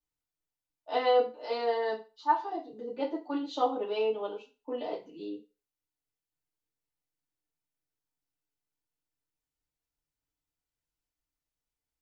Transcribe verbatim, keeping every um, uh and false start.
آآ ب آآ مش عارفة هي بت بتتجدد كل شهر باين والّا مش عارفة كل قد إيه.